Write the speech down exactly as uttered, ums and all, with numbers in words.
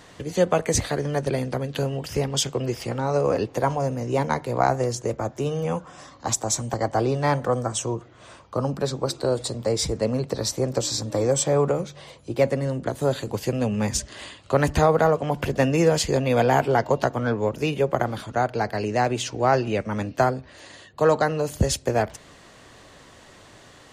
El Servicio de Parques y Jardines del Ayuntamiento de Murcia hemos acondicionado el tramo de mediana que va desde Patiño hasta Santa Catalina en Ronda Sur, con un presupuesto de ochenta y siete mil trescientos sesenta y dos euros y que ha tenido un plazo de ejecución de un mes. Con esta obra lo que hemos pretendido ha sido nivelar la cota con el bordillo para mejorar la calidad visual y ornamental, colocando césped artificial.